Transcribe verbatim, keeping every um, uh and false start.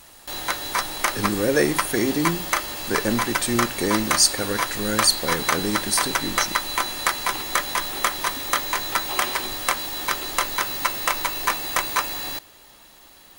In Rayleigh fading, the amplitude gain is characterized by a Rayleigh distribution.